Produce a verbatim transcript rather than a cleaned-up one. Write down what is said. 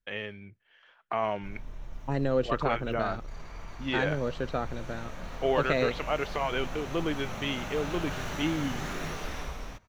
and um, I know what you're talking about. Yeah, I know what you're talking about. Or okay. there's some other song. It'll, it'll literally just be. It'll literally just be